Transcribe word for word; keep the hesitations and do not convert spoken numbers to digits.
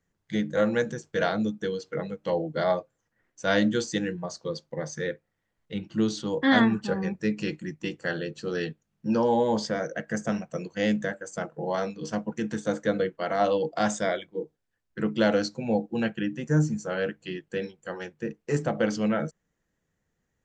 literalmente esperándote o esperando a tu abogado. O sea, ellos tienen más cosas por hacer. E incluso hay mucha Ujú. gente que critica el hecho de, no, o sea, acá están matando gente, acá están robando, o sea, ¿por qué te estás quedando ahí parado? Haz algo. Pero claro, es como una crítica sin saber que técnicamente esta persona